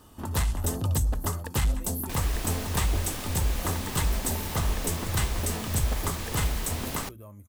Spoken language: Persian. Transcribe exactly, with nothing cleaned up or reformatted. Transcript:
جدا میکنه.